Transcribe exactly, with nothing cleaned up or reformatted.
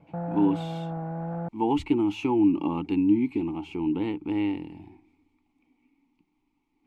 vores, vores generation og den nye generation, hvad, hvad,